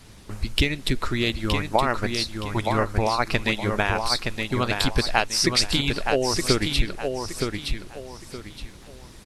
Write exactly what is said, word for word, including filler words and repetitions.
Beginning to create your environment when you are blocking in your maps. You want to keep it at sixteen or thirty-two.